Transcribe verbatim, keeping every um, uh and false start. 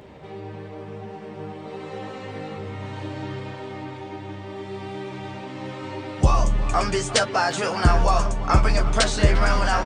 I'm bitched up, I drip when I walk. I'm bringing pressure, they run when I